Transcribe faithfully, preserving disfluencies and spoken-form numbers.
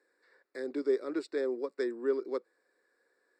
And do they understand what they really what